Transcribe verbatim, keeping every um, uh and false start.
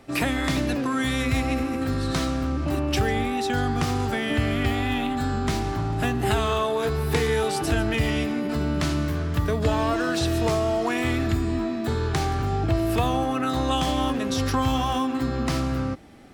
Carry the breeze, the trees are moving, and how it feels to me. The water's flowing, flowing along and strong.